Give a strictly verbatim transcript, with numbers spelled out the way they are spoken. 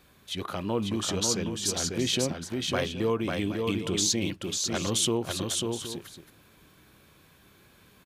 You cannot you lose cannot your lose salvation, salvation by luring you into sin, into sin and also and also